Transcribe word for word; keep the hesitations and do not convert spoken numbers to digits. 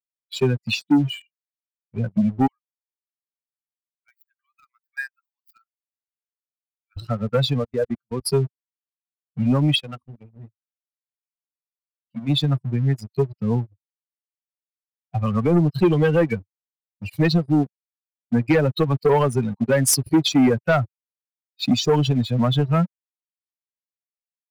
של הטשטוש והבלבול, החרדה שמגיעה בעקבות זאת היא לא מי שאנחנו באמת, כי מי שאנחנו באמת זה טוב טהור. אבל רבנו מתחיל אומר רגע, לפני שאנחנו נגיע לטוב הטהור הזה, לנקודה אינסופית שהיא אתה, שהיא שורש הנשמה שלך,